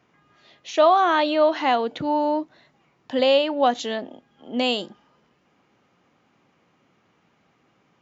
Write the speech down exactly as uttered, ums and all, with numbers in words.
So uh, you have to play what's name.